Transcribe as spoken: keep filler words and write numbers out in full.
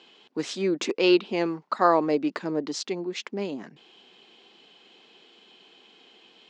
With you to aid him, Carl may become a distinguished man.